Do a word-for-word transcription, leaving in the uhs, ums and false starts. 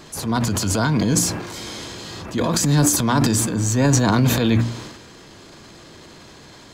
zur Tomate zu sagen ist, die Ochsenherztomate ist sehr, sehr anfällig